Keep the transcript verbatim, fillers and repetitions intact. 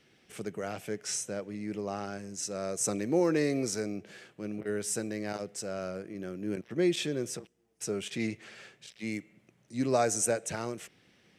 for the graphics that we utilize uh, Sunday mornings and when we're sending out uh, you know, new information and so so she she utilizes that talent